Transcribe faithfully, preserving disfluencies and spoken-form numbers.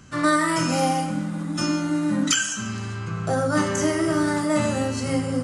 My head, oh, I do, I love you.